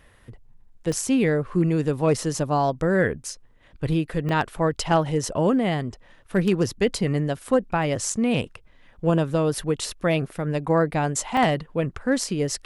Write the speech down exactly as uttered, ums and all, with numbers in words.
the seer who knew the voices of all birds. But he could not foretell his own end, for he was bitten in the foot by a snake, one of those which sprang from the Gorgon's head when Perseus